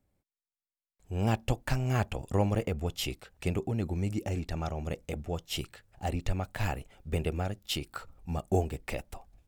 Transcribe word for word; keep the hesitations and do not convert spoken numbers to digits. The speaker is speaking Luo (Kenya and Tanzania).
Ng'ato ka ng'ato romre e bwo chik, kendo onego migi arita maromre e bwo chik, arita makare bende mar chik ma onge ketho.